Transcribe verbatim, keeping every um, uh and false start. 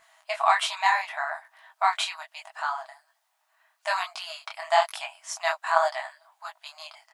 If Archie married her, Archie would be the paladin. Though indeed, in that case, no paladin would be needed.